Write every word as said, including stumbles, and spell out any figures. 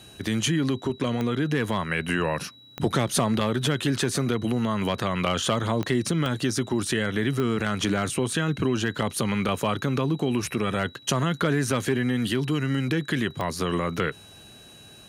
yedinci yılı kutlamaları devam ediyor. Bu kapsamda Arıcak ilçesinde bulunan vatandaşlar, halk eğitim merkezi kursiyerleri ve öğrenciler sosyal proje kapsamında farkındalık oluşturarak Çanakkale Zaferi'nin yıl dönümünde klip hazırladı.